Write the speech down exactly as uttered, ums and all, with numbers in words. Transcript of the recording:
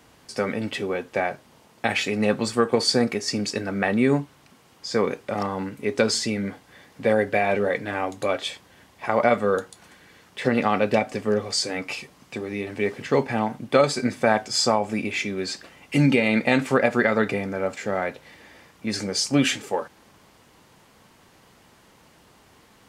system into it that actually enables vertical sync. It seems in the menu, so it, um, it does seem very bad right now, but however, turning on adaptive vertical sync through the NVIDIA control panel does in fact solve the issues in-game and for every other game that I've tried using the solution for.